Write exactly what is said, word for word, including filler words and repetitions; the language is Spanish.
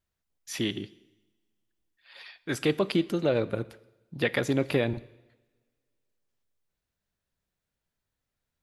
Sí, es que hay poquitos, la verdad. Ya casi no quedan.